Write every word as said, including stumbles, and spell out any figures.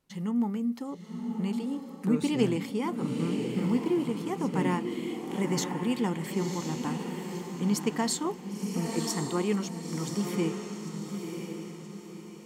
en un momento, Nelly, muy pues privilegiado, sí. muy privilegiado para redescubrir la oración por la paz. En este caso, el santuario nos, nos dice